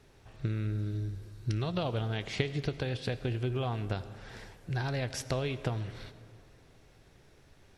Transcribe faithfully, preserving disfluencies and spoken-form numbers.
Hmm, no dobra, no jak siedzi, to to jeszcze jakoś wygląda. No ale jak stoi, to